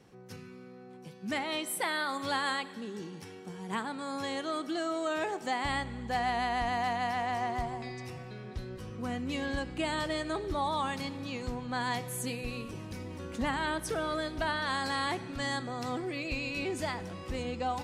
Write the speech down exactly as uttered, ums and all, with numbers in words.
It may sound like me, but I'm a little bluer than that. When you look out in the morning, you might see clouds rolling by like memories, and a big old